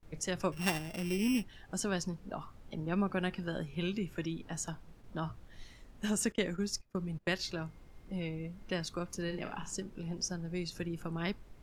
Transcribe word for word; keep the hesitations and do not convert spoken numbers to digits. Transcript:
til at få dem her alene. Og så var jeg sådan, nå, jamen jeg må godt nok have været heldig, fordi altså, nå. Og så kan jeg huske på min bachelor, øh, da jeg skulle op til den, jeg var simpelthen så nervøs, fordi for mig